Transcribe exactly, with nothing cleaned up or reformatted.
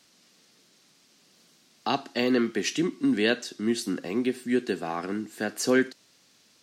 Ab einem bestimmten Wert müssen eingeführte Waren verzollt